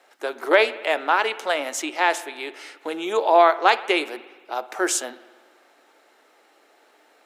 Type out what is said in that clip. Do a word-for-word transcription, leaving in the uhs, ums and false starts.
the great and mighty plans he has for you when you are, like David, a person